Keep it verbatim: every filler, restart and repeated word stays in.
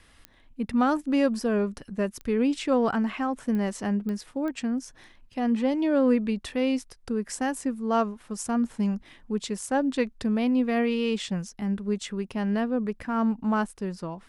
It must be observed that spiritual unhealthiness and misfortunes can generally be traced to excessive love for something which is subject to many variations and which we can never become masters of.